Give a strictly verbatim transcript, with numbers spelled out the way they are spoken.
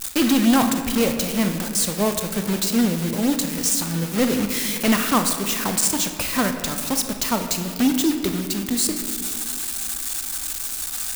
It did not appear to him that Sir Walter could materially alter his style of living in a house which had such a character of hospitality and ancient dignity to suit.